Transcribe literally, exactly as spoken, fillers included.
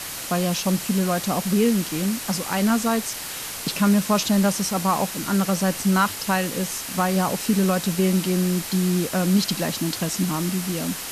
weil ja schon viele Leute auch wählen gehen. Also einerseits, ich kann mir vorstellen, dass es aber auch andererseits ein Nachteil ist, weil ja auch viele Leute wählen gehen, die äh, nicht die gleichen Interessen haben wie wir.